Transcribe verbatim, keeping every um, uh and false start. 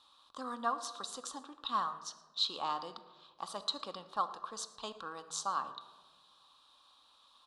There are notes for six hundred pounds, she added, as I took it and felt the crisp paper inside.